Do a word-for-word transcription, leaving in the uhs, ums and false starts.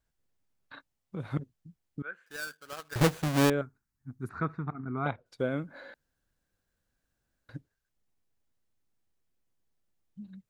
بس يعني فالواحد بيحس ان هي بتخفف عن الواحد، فاهم.